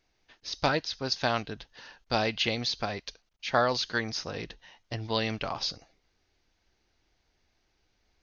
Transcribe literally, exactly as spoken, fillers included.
Speight's was founded by James Speight, Charles Greenslade, and William Dawson.